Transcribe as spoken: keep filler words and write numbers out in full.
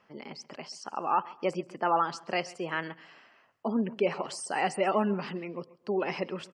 stressaavaa. Ja sitten se tavallaan stressihän on kehossa ja se on vähän niin kuin tulehdusta